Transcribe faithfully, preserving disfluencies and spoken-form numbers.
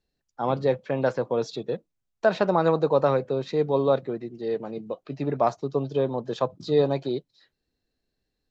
আমার যে এক ফ্রেন্ড আছে ফরেস্ট্রিতে, তার সাথে মাঝে মধ্যে কথা হয়, তো সে বললো আর কি ওই দিন যে মানে ব- পৃথিবীর বাস্তুতন্ত্রের মধ্যে সবচেয়ে নাকি